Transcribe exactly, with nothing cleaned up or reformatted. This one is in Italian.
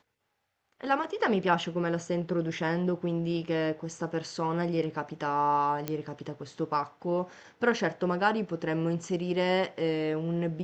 La matita mi piace come la sta introducendo, quindi che questa persona gli recapita, gli recapita questo pacco, però certo magari potremmo inserire eh, un